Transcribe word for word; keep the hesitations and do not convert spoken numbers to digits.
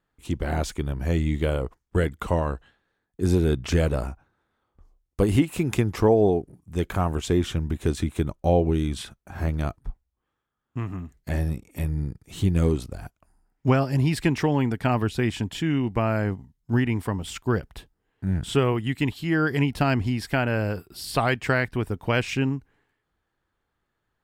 keep asking him, hey, you got a red car. Is it a Jetta? But he can control the conversation because he can always hang up. Mm-hmm. And and he knows that. Well, and he's controlling the conversation, too, by reading from a script. Mm. So you can hear anytime he's kind of sidetracked with a question,